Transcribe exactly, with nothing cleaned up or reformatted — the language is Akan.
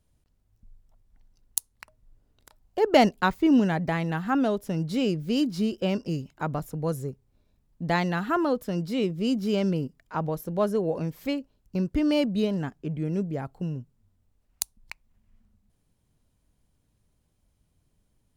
Eben afimu na Dinah Hamilton gyee V G M A abasebɔze. Dinah Hamilton gyee V G M A abasebɔze wɔ mfe mpem abien na aduonu biako mu.